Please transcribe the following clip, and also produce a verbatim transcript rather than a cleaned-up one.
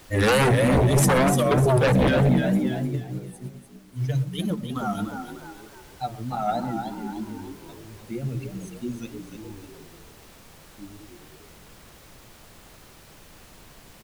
É, é, isso é já tem alguma alguma área de tema de pesquisa